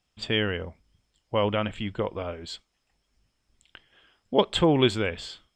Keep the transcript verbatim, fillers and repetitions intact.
material. Well done if you got those. What tool is this?